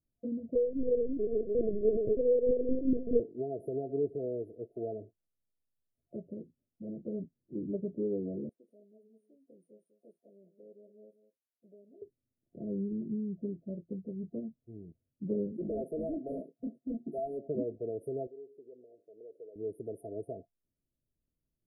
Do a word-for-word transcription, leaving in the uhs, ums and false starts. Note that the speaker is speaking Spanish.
No, Celia Cruz es, es cubana. Ok, bueno, pero lo que te digo, igual las cosas más entonces pues también podríamos, bueno, ahí inculcarte un poquito mm. de... Pero Celia, bueno, pero, pero Celia Cruz sí que más, hombre, Celia Cruz es súper famosa.